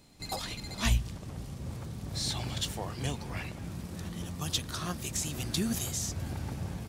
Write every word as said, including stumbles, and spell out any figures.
Quiet, quiet. So much for a milk run. How did a bunch of convicts even do this?